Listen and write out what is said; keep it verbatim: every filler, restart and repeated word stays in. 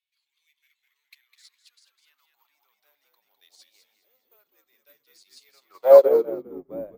Los hechos habían ocurrido tal y como decía. Un par de detalles hicieron dudar